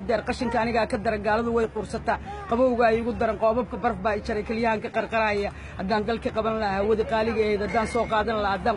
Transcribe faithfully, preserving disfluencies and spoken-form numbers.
dar qashinka aniga ka daran gaaladu way qursata qabowga ay igu daran qoobabka barf baa i jaray kaliyaanka qarqaraya hadaan dalka qaban lahaa wadi qaaligeeda hadaan soo qaadan lahaa